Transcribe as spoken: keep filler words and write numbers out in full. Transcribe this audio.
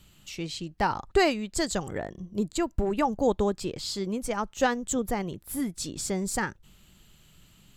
学习到，对于这种人你就不用过多解释，你只要专注在你自己身上。